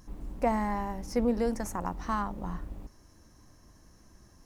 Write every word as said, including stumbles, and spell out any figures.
แกฉันมีเรื่องจะสารภาพว่ะ